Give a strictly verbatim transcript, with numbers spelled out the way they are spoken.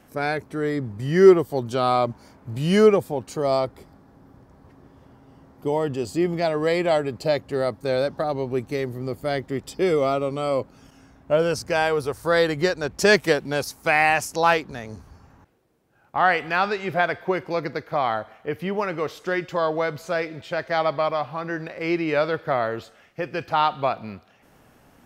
Factory, beautiful job, beautiful truck. Gorgeous. Even got a radar detector up there. That probably came from the factory too. I don't know. Or this guy was afraid of getting a ticket in this fast lightning. All right, now that you've had a quick look at the car, if you want to go straight to our website and check out about one hundred eighty other cars, hit the top button.